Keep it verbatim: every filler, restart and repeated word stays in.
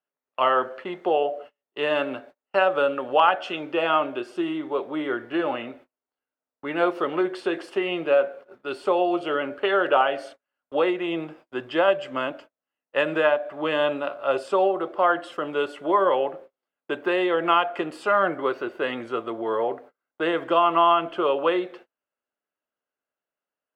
are people in heaven watching down to see what we are doing. We know from Luke sixteen that the souls are in paradise waiting the judgment, and that when a soul departs from this world, that they are not concerned with the things of the world. They have gone on to await